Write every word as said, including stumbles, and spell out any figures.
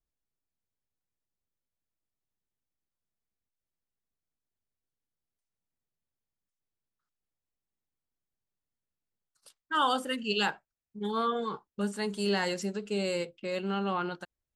No, vos tranquila. No, vos tranquila. Yo siento que, que él no lo va a notar.